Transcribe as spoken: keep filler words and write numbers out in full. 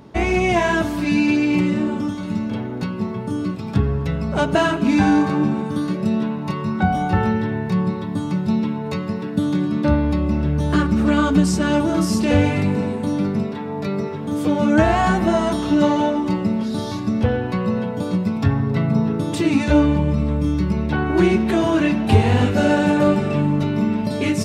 I feel about you. I promise I will stay forever close to you. We go together.